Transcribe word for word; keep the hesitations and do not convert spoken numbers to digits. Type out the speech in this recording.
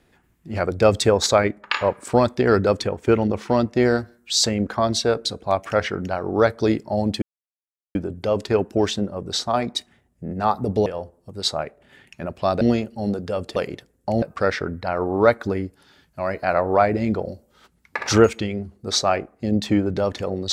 You have a dovetail sight up front there, a dovetail fit on the front there. Same concepts, apply pressure directly onto the dovetail portion of the sight, not the blade of the sight. And apply that only on the dovetail blade. On that pressure directly, all right, at a right angle, drifting the sight into the dovetail on the